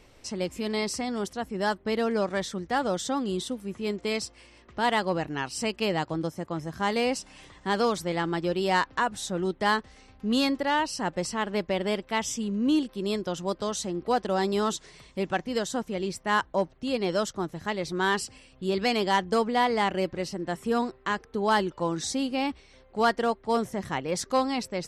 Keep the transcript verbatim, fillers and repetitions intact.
elecciones en nuestra ciudad, pero los resultados son insuficientes para gobernar. Se queda con doce concejales, a dos de la mayoría absoluta, mientras, a pesar de perder casi mil quinientos votos en cuatro años, el Partido Socialista obtiene dos concejales más y el B N G dobla la representación actual, consigue cuatro concejales. Con este